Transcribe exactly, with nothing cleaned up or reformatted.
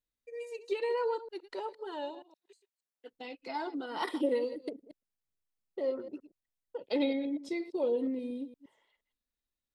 Ni siquiera era Atacama. Atacama. Eh, Chifoni.